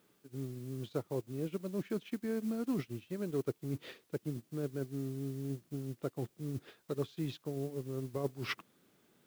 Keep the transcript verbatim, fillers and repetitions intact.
mm, zachodnie, że będą się od siebie m, różnić. Nie będą takimi, takim, m, m, m, taką m, rosyjską m, babuszką.